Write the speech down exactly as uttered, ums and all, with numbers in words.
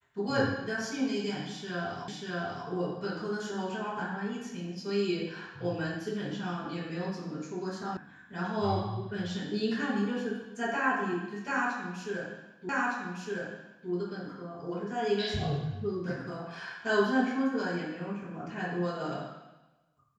不过嗯。比较幸运的一点是是我本科的时候正好赶上了疫情，所以我哦。们基本上也没有怎么出过校门。然后我啊。本身您看您就是在大地就是大城市大城市读的本科，我是在一个小城是。市读的本科，哎，我就算出去了也没有什么太多的